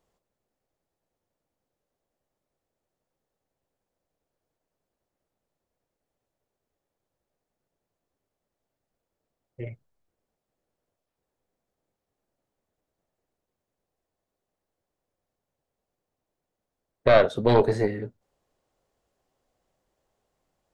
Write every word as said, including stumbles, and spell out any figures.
Sí. Claro, supongo que sí.